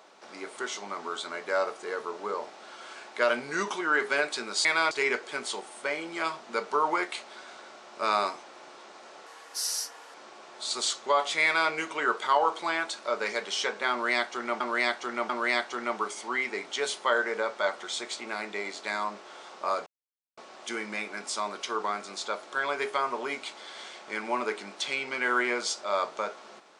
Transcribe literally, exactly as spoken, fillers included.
the official numbers, and I doubt if they ever will. Got a nuclear event in the state of Pennsylvania, the Berwick, uh, Susquehanna nuclear power plant. Uh, they had to shut down reactor number reactor number reactor number three. They just fired it up after sixty-nine days down, uh, doing maintenance on the turbines and stuff. Apparently, they found a leak in one of the containment areas, uh, but